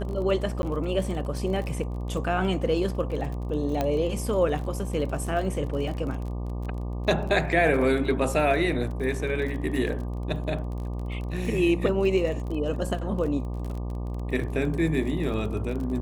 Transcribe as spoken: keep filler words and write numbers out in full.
dando vueltas como hormigas en la cocina que se chocaban entre ellos porque la, el aderezo o las cosas se le pasaban y se les podían quemar. Claro, le pasaba bien, eso era lo que quería. Sí, fue muy divertido, lo pasamos bonito. Está entretenido, totalmente.